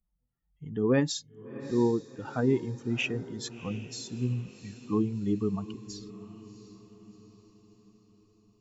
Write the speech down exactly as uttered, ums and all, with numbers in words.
In the West, though, the higher inflation is coinciding with growing labour markets.